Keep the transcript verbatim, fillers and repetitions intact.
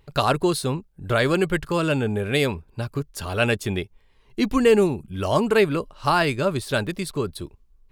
Car కోసం డ్రైవర్ని పెట్టుకోవాలన్న నిర్ణయం నాకు చాలా నచ్చింది. ఇప్పుడు నేను లాంగ్ డ్రైవ్లో హాయిగా విశ్రాంతి తీసుకోవచ్చు.